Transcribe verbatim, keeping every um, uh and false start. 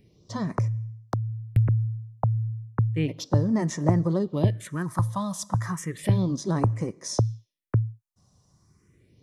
Tack. The exponential envelope works well for fast percussive sounds like kicks.